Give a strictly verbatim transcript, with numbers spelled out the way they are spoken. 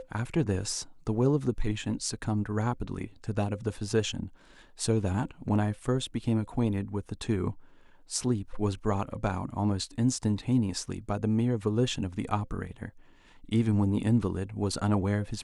After this, the will of the patient succumbed rapidly to that of the physician, so that, when I first became acquainted with the two, sleep was brought about almost instantaneously by the mere volition of the operator, even when the invalid was unaware of his